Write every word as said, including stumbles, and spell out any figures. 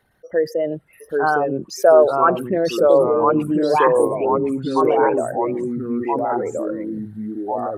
person. Um, so um, entrepreneurship so is the last thing on my radar. On my radar.